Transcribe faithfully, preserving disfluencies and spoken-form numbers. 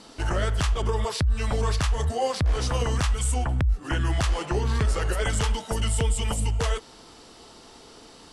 Играет добро в машине, мурашки по коже. Ночное время суд, время молодежи. За горизонт уходит солнце, наступает.